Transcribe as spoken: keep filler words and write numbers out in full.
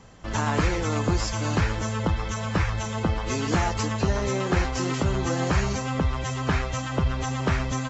I hear a whisper. You like to play in a different way.